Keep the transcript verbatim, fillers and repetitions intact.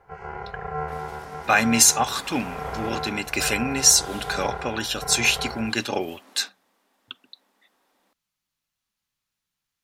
Bei Missachtung wurde mit Gefängnis und körperlicher Züchtigung gedroht.